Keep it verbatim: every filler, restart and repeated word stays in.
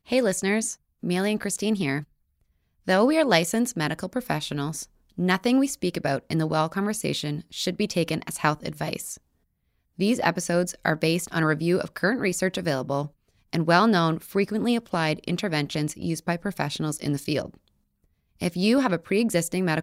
Hey listeners, Mealy and Christine here. Though we are licensed medical professionals, nothing we speak about in the Well Conversation should be taken as health advice. These episodes are based on a review of current research available and well-known, frequently applied interventions used by professionals in the field. If you have a pre-existing medical